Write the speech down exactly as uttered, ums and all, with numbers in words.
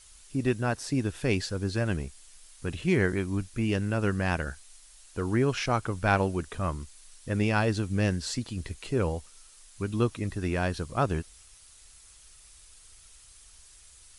He did not see the face of his enemy. But here it would be another matter. The real shock of battle would come, and the eyes of men seeking to kill would look into the eyes of others